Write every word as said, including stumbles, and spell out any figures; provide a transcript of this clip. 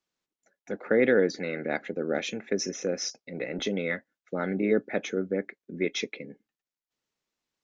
The crater is named after the Russian physicist and engineer Vladimir Petrovich Vychykin.